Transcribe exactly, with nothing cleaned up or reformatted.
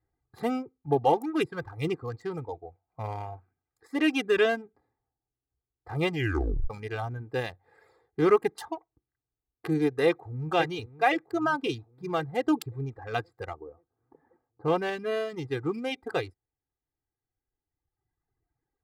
생 뭐 먹은 거 있으면 당연히 그건 치우는 거고 어 쓰레기들은 당연히 정리를 하는데 요렇게 처 그 내 공간이 깔끔하게 있기만 해도 기분이 달라지더라고요. 전에는 이제 룸메이트가 있